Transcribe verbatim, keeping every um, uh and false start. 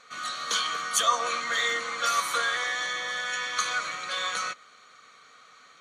Don't mean nothing.